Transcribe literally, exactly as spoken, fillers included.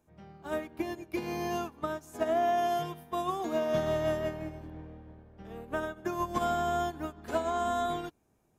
I can give myself away, and I'm the one who calls.